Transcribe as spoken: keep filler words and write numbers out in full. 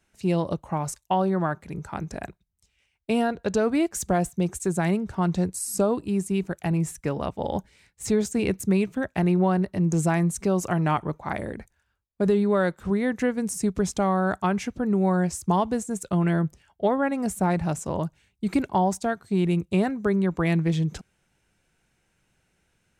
feel across all your marketing content. And Adobe Express makes designing content so easy for any skill level. Seriously, it's made for anyone, and design skills are not required. Whether you are a career-driven superstar, entrepreneur, small business owner, or running a side hustle, you can all start creating and bring your brand vision to